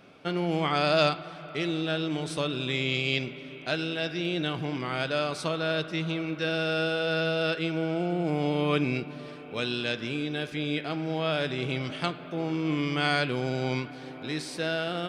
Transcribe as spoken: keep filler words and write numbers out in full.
منوعا إلا المصلين الذين هم على صلاتهم دائمون والذين في أموالهم حق معلوم للسائل